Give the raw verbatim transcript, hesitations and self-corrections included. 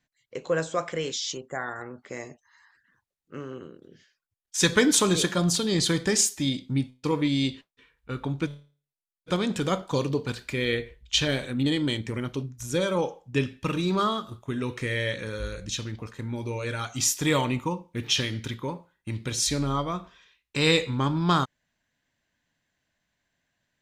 e con la sua crescita anche. Mm, Se penso alle sì, sue canzoni e ai suoi testi, mi trovi eh, completamente d'accordo perché c'è, mi viene in mente un Renato Zero del prima, quello che eh, diciamo in qualche modo era istrionico, eccentrico, impressionava, e man mano